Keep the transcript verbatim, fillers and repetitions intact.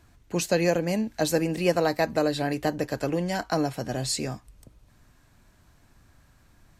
Posteriorment esdevindria delegat de la Generalitat de Catalunya en la Federació.